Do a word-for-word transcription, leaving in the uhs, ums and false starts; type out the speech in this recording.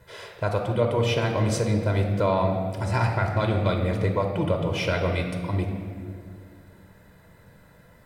Tehát a tudatosság, ami szerintem itt a, az átvált nagyon nagy mértékben a tudatosság, amit, amit